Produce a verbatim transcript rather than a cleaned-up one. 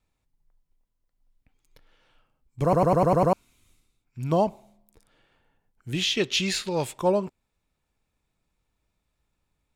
Bro, bro, bro, bro. No, vyššie číslo v kolónke